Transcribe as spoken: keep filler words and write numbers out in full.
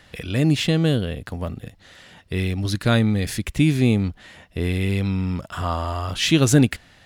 לני שמר, כמובן מוזיקאים פיקטיביים. השיר הזה נקרא